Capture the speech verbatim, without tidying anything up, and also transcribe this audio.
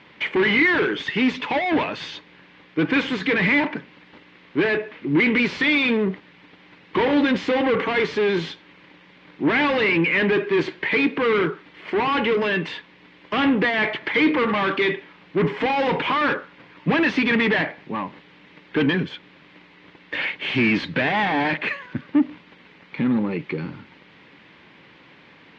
For years, he's told us that this was going to happen, that we'd be seeing gold and silver prices rallying, and that this paper, fraudulent, unbacked paper market would fall apart. When is he going to be back? Well, good news. He's back. Kind of like uh,